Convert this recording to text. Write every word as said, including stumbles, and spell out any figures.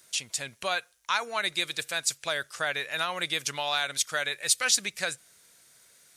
Washington, but I want to give a defensive player credit, and I want to give Jamal Adams credit, especially because